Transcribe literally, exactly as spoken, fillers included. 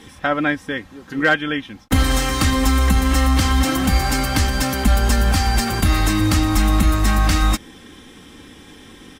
Have a nice day. Congratulations.